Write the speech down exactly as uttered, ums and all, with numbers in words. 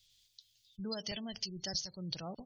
Dur a terme activitats de control